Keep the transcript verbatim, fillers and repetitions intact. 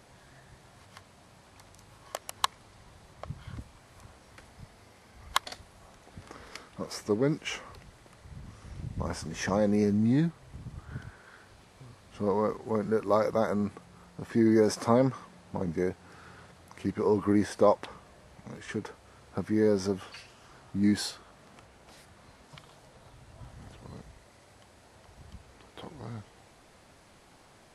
That's the winch, nice and shiny and new, so it won't, won't look like that in a few years time. Mind you, keep it all greased up, it should have years of use. Top there.